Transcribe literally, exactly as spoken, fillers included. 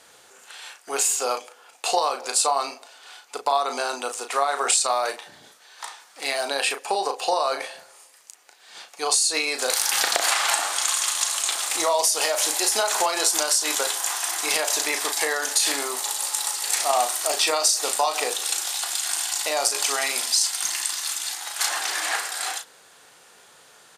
with the plug that's on the bottom end of the driver's side. And as you pull the plug, you'll see that you also have to, it's not quite as messy, but you have to be prepared to uh, adjust the bucket as it drains.